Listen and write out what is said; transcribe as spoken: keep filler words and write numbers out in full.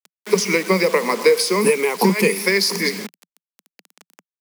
των συλλογικών διαπραγματεύσων. Δεν με ακούτε? Θέση της...